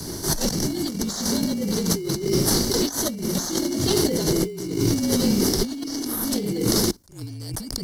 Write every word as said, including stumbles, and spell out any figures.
Правильный ответ.